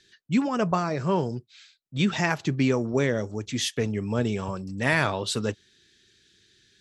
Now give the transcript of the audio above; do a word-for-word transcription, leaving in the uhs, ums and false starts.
You want to buy a home, you have to be aware of what you spend your money on now so that